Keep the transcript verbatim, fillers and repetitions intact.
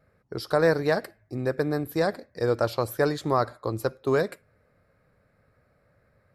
Euskal Herriak, independentziak edota sozialismoak kontzeptuek